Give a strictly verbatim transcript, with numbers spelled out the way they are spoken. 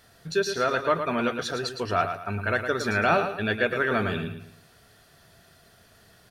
serà d'acord amb allò que s'ha disposat, amb caràcter general, en aquest reglament.